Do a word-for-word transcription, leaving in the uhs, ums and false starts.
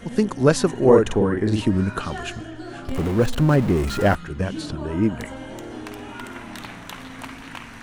Think less of oratory as a human accomplishment for the rest of my days after that Sunday evening.